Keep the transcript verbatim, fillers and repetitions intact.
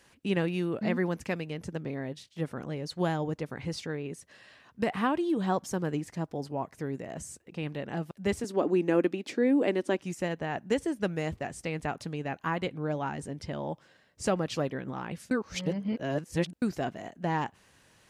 you know, you, mm-hmm. everyone's coming into the marriage differently as well with different histories. But how do you help some of these couples walk through this, Camden, of this is what we know to be true? And it's like you said, that this is the myth that stands out to me that I didn't realize until so much later in life. Mm-hmm. That's the truth of it, that